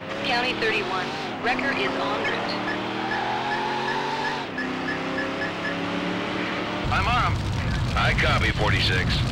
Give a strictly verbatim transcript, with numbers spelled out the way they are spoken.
County thirty-one, wrecker is en route. I'm on him. I copy, forty-six.